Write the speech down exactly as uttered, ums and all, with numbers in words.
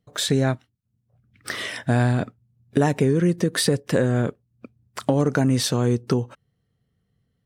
Lääkeyritykset organisoitu